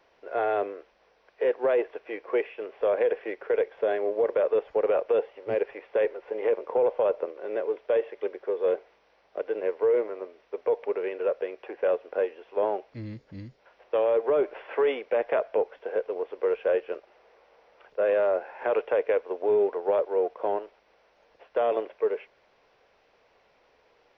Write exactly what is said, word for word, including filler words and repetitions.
um, it raised a few questions. So I had a few critics saying, well, what about this, what about this? You've made a few statements and you haven't qualified them. And that was basically because I, I didn't have room, and the, the book would have ended up being two thousand pages long. Mm-hmm. So I wrote three backup books to Hitler Was a British Agent. They are How to Take Over the World, A Right Royal Con, Stalin's British